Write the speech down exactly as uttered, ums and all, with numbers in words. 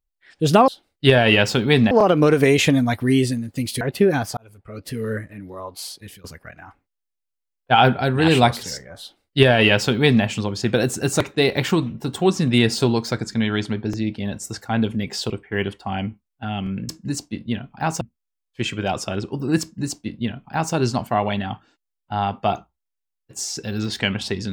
There's not yeah yeah so we a lot of motivation and like reason and things to to outside of the Pro Tour and Worlds. It feels like right now. Yeah, I I really like too, I guess. Yeah, yeah. So we're nationals, obviously, but it's it's like the actual the, towards the end of the year still looks like it's going to be reasonably busy again. It's this kind of next sort of period of time. Um, this you know outside, especially with outsiders. Let's let's you know outsiders not far away now, uh, but it's it is a skirmish season.